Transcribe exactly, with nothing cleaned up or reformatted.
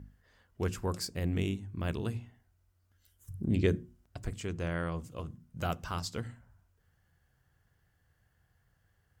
which works in me mightily. You get a picture there of, of that pastor.